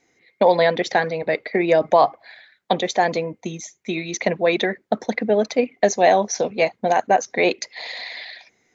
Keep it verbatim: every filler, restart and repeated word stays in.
not only understanding about Korea, but understanding these theories' kind of wider applicability as well. So yeah, no, that that's great.